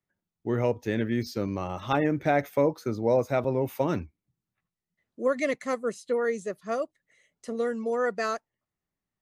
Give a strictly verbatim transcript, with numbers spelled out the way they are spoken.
We hope to interview some uh, high impact folks as well as have a little fun. We're going to cover stories of hope. To learn more about